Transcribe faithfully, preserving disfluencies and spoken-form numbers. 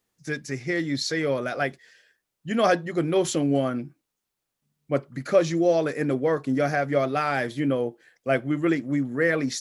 to, to hear you say all that. Like, you know how you can know someone, but because you all are in the work and y'all have your lives, you know, like we really, we rarely